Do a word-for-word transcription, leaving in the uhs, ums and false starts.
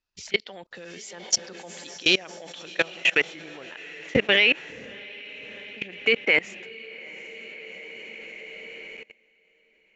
C'est donc heu, c'est un petit peu compliqué à contre-cœur du chouette des limonades. C'est vrai? Je déteste.